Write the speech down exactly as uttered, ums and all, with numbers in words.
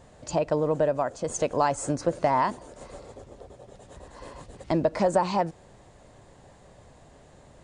Take a little bit of artistic license with that. And because I have